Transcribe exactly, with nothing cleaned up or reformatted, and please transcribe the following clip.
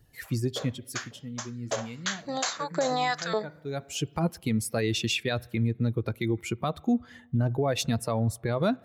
ich fizycznie czy psychicznie niby nie zmienia. No spokojnie to. Która przypadkiem staje się świadkiem jednego takiego przypadku, nagłaśnia całą sprawę